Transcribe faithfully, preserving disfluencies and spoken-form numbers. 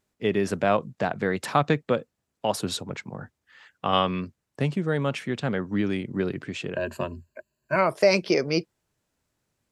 it is about that very topic, but also so much more. Um, thank you very much for your time. I really, really appreciate it. I had fun. Oh, thank you. Me